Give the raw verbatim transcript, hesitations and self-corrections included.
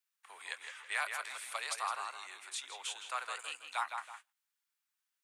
på her. Jeg, for, det, for det jeg startede i, for ti år siden, der har det været en lang